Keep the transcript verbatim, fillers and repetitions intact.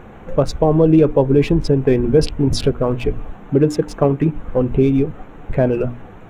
was formerly a population centre in Westminster Township, Middlesex County, Ontario, Canada.